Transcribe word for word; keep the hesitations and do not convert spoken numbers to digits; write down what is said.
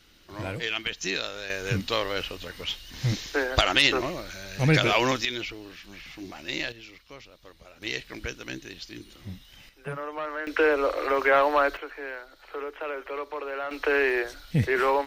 ¿no? Claro. Y la embestida de, de toro es otra cosa. Para mí, ¿no? Eh, Hombre, cada pero... uno tiene sus, sus manías y sus cosas, pero para mí es completamente distinto. Yo normalmente lo, lo que hago, maestro, es que suelo echar el toro por delante y, y luego